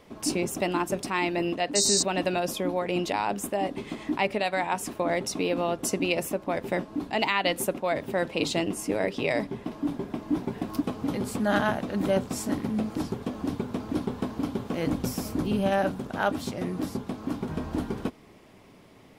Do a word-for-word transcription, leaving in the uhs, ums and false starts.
to spend lots of time, and that this is one of the most rewarding jobs that I could ever ask for, to be able to be a support for, an added support for patients who are here. It's not a death sentence. It's, you have options.